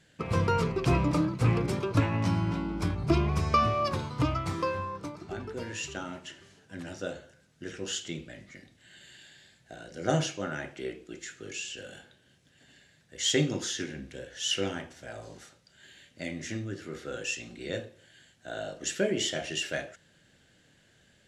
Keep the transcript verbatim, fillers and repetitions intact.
I'm going to start another little steam engine. Uh, the last one I did, which was uh, a single cylinder slide valve engine with reversing gear, uh, was very satisfactory.